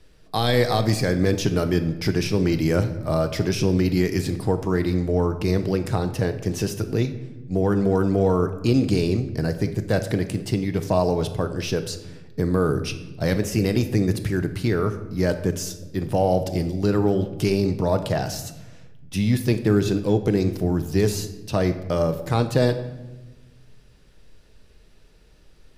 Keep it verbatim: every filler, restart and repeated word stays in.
I obviously, I mentioned I'm in traditional media. Uh, traditional media is incorporating more gambling content consistently, more and more and more in-game, and I think that that's going to continue to follow as partnerships emerge. I haven't seen anything that's peer-to-peer yet that's involved in literal game broadcasts. Do you think there is an opening for this type of content?